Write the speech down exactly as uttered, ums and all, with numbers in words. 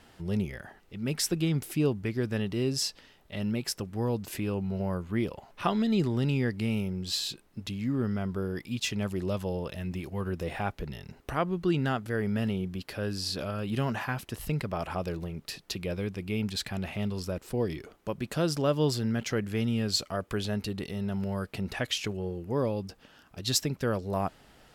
linear. It makes the game feel bigger than it is and makes the world feel more real. How many linear games do you remember each and every level and the order they happen in? Probably not very many, because uh, you don't have to think about how they're linked together. The game just kind of handles that for you. But because levels in Metroidvanias are presented in a more contextual world, I just think they're a lot